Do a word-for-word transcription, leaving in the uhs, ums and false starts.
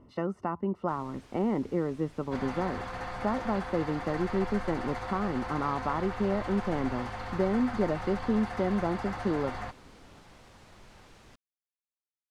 show-stopping flowers, and irresistible desserts. Start by saving thirty-three percent with Prime on all body care and candles. Then get a fifteen stem bunch of tulips